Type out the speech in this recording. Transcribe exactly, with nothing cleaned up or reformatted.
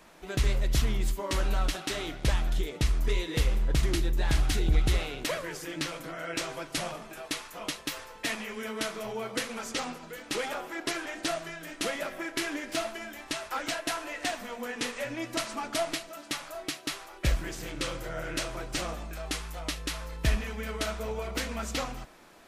A bit of cheese for another day. Back it, feel it, I do the damn thing again. Every single girl of a top. Anywhere we go, I bring my skunk. We have to build it up, we have to build it up. I have done it everywhere, and it touch my cup. Every single girl of a top. Anywhere I go, I bring my skunk.